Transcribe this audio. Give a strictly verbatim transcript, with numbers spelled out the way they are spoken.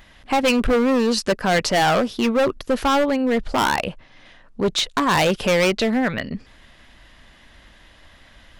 Having perused the cartel, he wrote the following reply, which I carried to Herman.